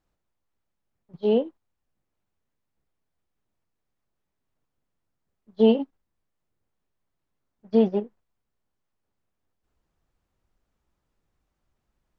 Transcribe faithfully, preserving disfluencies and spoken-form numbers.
जी। जी। जी। जी।